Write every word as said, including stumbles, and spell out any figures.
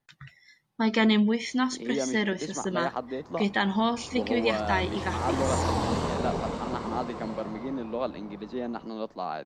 Mae gennym wythnos brysur wythnos yma, gyda'n holl ddigwyddiadau i ddapus.